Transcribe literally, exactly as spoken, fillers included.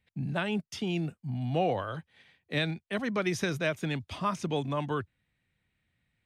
nineteen more. And everybody says that's an impossible number.